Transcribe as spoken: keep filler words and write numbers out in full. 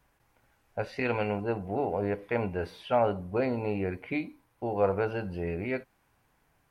Asirem n udabbu yeqqim-d ass-a deg wayen yerki uɣerbaz azzayri akk.